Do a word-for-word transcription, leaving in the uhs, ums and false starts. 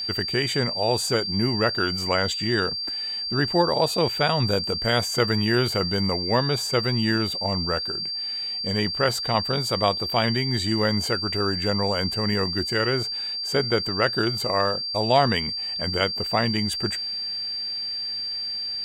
certification all set new records last year. The report also found that the past seven years have been the warmest seven years on record. In a press conference about the findings, U N Secretary General Antonio Guterres said that the records are alarming and that the findings portray